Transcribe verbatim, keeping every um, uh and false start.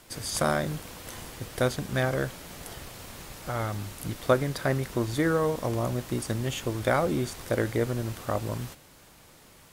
It's a sine. It doesn't matter. Um, you plug in time equals zero along with these initial values that are given in the problem.